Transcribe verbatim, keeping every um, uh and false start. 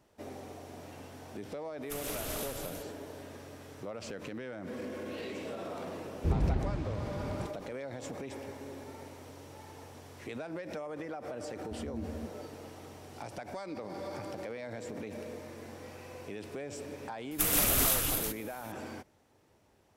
Después voy a decir otras cosas. Gloria al Señor. ¿Quién vive? ¿Hasta cuándo? Hasta que venga Jesucristo. Finalmente va a venir la persecución. ¿Hasta cuándo? Hasta que venga Jesucristo. Y después ahí viene la oscuridad.